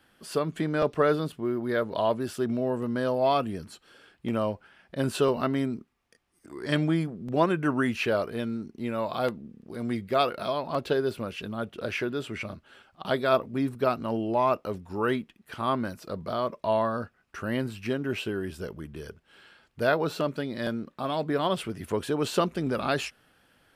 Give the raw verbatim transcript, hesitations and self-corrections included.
some female presence. We, we have obviously more of a male audience, you know. And so, I mean, and we wanted to reach out, and, you know, I, and we got, I'll, I'll tell you this much, and I, I shared this with Sean. I got, we've gotten a lot of great comments about our transgender series that we did. That was something, and, and I'll be honest with you folks, it was something that I